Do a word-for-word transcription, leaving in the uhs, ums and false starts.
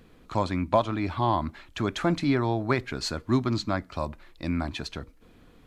causing bodily harm to a twenty-year-old waitress at Rubens nightclub in Manchester.